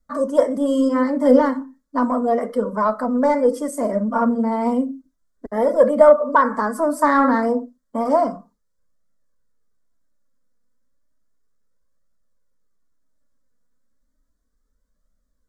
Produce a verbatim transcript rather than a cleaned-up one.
Từ thiện thì anh thấy là là mọi người lại kiểu vào comment rồi chia sẻ ầm ầm này, đấy rồi đi đâu cũng bàn tán xôn xao này, thế.